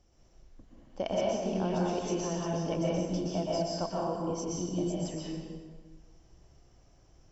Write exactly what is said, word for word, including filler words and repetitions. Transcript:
The S P D R Straits Times Index M T F stock code is E S three.